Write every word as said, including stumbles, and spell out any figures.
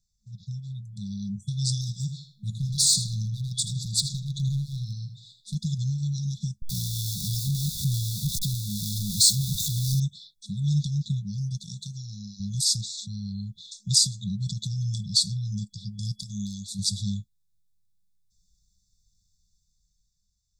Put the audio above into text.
لسه في جعبتك يعني من الأسئلة من التحديات الفلسفية.